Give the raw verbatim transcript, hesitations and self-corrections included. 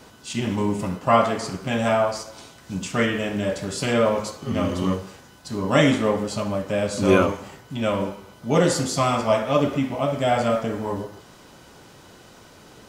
She done moved from the projects to the penthouse and traded in that Tercel, you know, mm-hmm. to, a, to a Range Rover or something like that. So, yeah. you know, what are some signs like other people, other guys out there who are